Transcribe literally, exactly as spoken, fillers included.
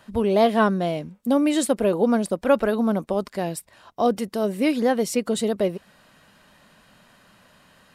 που λέγαμε, νομίζω στο προηγούμενο, στο προ-προηγούμενο podcast, ότι το δύο χιλιάδες είκοσι, ρε παιδί,